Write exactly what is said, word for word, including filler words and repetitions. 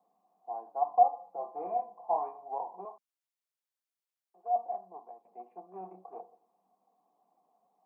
For example, survey and coring work will observe and no vegetation will be cleared.